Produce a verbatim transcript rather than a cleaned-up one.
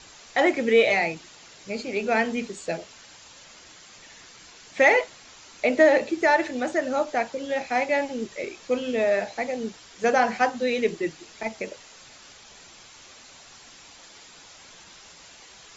انا كبرياء قاعد ماشي، الايجو عندي في السما. فانت اكيد تعرف المثل اللي هو بتاع كل حاجه، كل حاجه زاد عن حده يقلب ضده، حاجه كده.